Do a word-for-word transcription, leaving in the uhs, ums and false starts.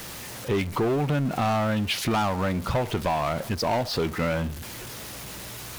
A golden orange flowering cultivar is also grown.